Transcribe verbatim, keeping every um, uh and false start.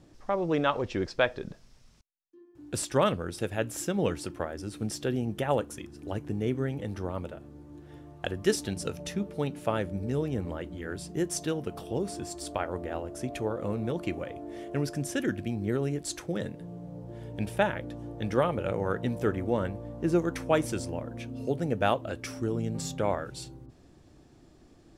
Probably not what you expected. Astronomers have had similar surprises when studying galaxies like the neighboring Andromeda. At a distance of two point five million light-years, it's still the closest spiral galaxy to our own Milky Way, and was considered to be nearly its twin. In fact, Andromeda, or M thirty-one, is over twice as large, holding about a trillion stars.